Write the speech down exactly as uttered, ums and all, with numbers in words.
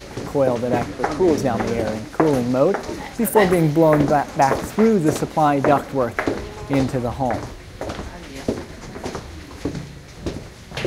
coil that actually cools down the air in cooling mode before being blown back, back through the supply ductwork into the home.